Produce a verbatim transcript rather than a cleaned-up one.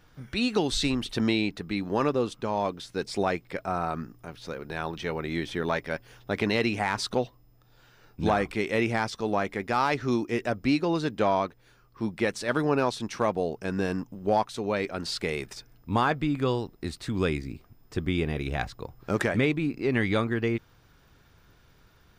Beagle seems to me to be one of those dogs that's like, um, that's the analogy I want to use here, like a like an Eddie Haskell. No. Like a, Eddie Haskell, like a guy who, a Beagle is a dog who gets everyone else in trouble and then walks away unscathed. My Beagle is too lazy to be an Eddie Haskell. Okay. Maybe in her younger days.